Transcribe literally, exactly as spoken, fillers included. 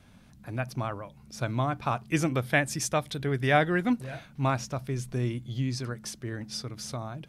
And that's my role. So my part isn't the fancy stuff to do with the algorithm. Yeah. My stuff is the user experience sort of side.